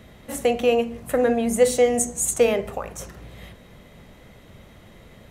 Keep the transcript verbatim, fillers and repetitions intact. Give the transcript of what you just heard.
Thinking from a musician's standpoint.